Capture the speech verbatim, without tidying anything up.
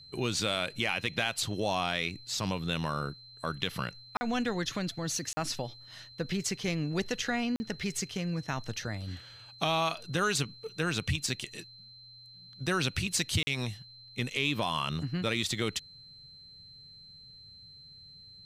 It was, uh, yeah, I think that's why some of them are, are different. I wonder which one's more successful, the Pizza King with the train, the Pizza King without the train. Uh, there is a there is a pizza there is a Pizza King in Avon mm-hmm. that I used to go to.